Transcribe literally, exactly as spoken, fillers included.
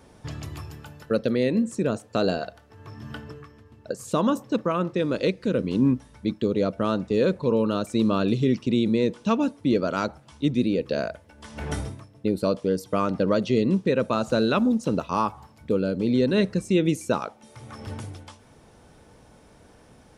ප්‍රථමයෙන් සිරස්තල. සමස්ත ප්‍රාන්තයම එක් කරමින් වික්ටෝරියා ප්‍රාන්තය කොරෝනා සීමා ලිහිල් කිරීමේ තවත් පියවරක් ඉදිරියට. නිව් සවුත් වේල්ස් ප්‍රාන්ත රජයෙන් පෙර පාසල් ළමුන් සඳහා ඩොලර් මිලියන එකසිය විස්සක්